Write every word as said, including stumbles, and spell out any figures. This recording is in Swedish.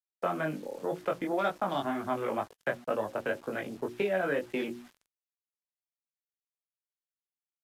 Men oftast i våra sammanhang handlar det om att tvätta data för att kunna importera det till